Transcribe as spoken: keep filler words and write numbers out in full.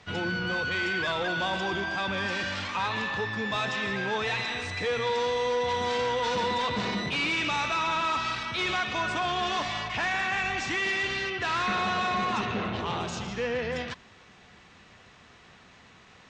日本の平和を守るため暗黒魔人を焼き付けろ。今だ今こそ変身だ。走れ